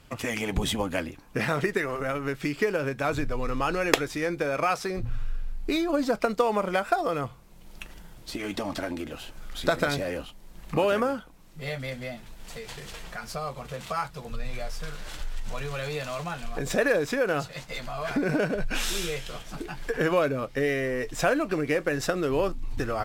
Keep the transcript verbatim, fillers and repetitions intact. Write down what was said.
Este es el que le pusimos a Cali. Viste, me, me fijé los detallitos. Bueno, Manuel, el presidente de Racing. Y hoy ya están todos más relajados, ¿no? Sí, hoy estamos tranquilos. Sí, gracias tranqu a Dios. ¿Vos, Emma? Bien, bien, bien. Sí, sí. Cansado, corté el pasto como tenía que hacer. Volvimos a la vida normal nomás. ¿En serio? ¿Sí o no? Sí, más vale. Sigue esto. eh, bueno, eh, ¿sabés lo que me quedé pensando de vos? Te lo